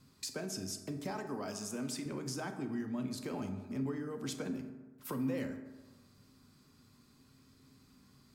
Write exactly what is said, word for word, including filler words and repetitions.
expenses and categorizes them so you know exactly where your money's going and where you're overspending. From there,